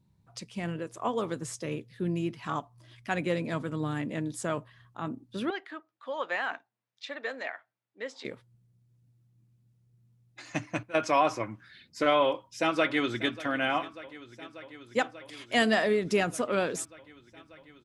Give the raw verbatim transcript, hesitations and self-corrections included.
to candidates all over the state who need help kind of getting over the line. And so um, it was a really cool, cool event. Should have been there. Missed you. That's awesome. So sounds like it was a good turnout. Yep. And uh, Dan, so, uh,